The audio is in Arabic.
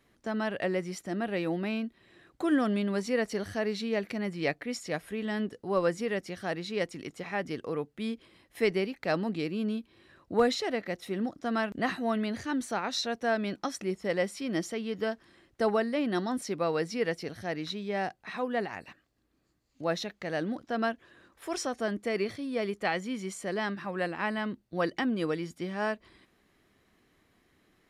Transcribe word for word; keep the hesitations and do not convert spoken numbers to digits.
المؤتمر الذي استمر يومين كل من وزيرة الخارجية الكندية كريستيا فريلاند ووزيرة خارجية الاتحاد الأوروبي فيدريكا موغيريني، وشاركت في المؤتمر نحو من خمس عشرة من أصل ثلاثين سيدة تولين منصب وزيرة الخارجية حول العالم. وشكل المؤتمر فرصة تاريخية لتعزيز السلام حول العالم والأمن والازدهار